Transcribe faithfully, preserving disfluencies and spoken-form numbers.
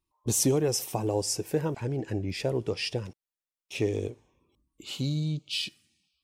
بسیاری از فلاسفه هم همین اندیشه رو داشتن که هیچ